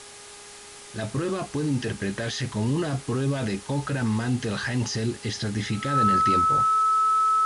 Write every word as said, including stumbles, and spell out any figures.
La prueba puede interpretarse como una prueba de Cochran-Mantel-Haenszel estratificada en el tiempo.